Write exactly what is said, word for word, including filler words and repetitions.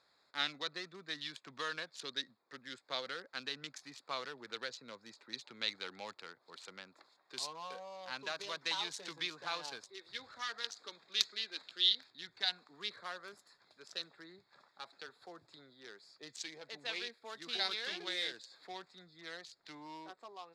And what they do, they used to burn it, so they produce powder, and they mix this powder with the resin of these trees to make their mortar or cement. Oh, and that's what they use to build houses. If you harvest completely the tree, you can re-harvest the same tree after fourteen years. It's, so you have it's to wait. Every fourteen you have years? to wait fourteen years to. That's a long